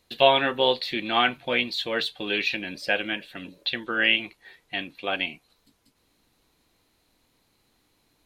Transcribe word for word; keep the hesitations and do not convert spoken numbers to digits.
It is vulnerable to non-point source pollution and sediment from timbering and flooding.